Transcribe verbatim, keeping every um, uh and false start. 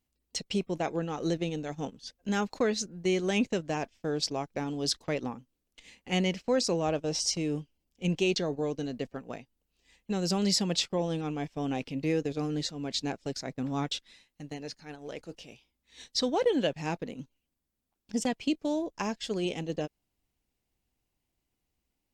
to people that were not living in their homes. Now, of course, the length of that first lockdown was quite long, and it forced a lot of us to engage our world in a different way. You know, there's only so much scrolling on my phone I can do. There's only so much Netflix I can watch. And then it's kind of like, okay. So what ended up happening is that people actually ended up